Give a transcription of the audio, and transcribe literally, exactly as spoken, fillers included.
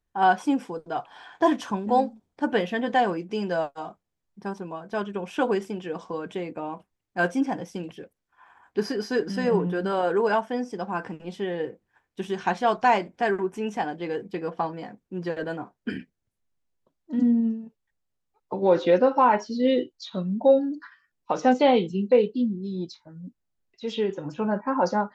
呃幸福的。但是成嗯功它本身就带有一定的叫什么叫这种社会性质和这个呃金钱的性质。对，所以所以所以我觉嗯得如果要分析的话，肯定是就是还是要带带入金钱的这个这个方面，你觉得呢？嗯。我觉得话，其实成功好像现在已经被定义成，就是怎么说呢？它好像